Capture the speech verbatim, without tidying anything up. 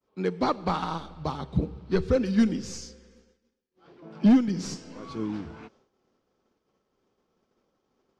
ne baba baako your friend Eunice Eunice